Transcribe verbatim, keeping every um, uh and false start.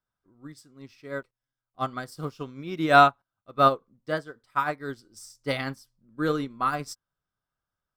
recently shared on my social media about Desert Tiger's stance. Really, my